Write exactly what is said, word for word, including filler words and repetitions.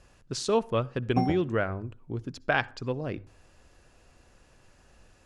The sofa had been wheeled round with its back to the light.